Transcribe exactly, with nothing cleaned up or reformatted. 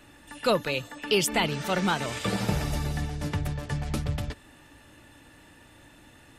COPE. Estar informado.